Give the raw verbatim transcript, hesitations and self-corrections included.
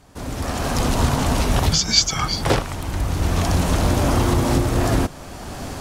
Was ist das?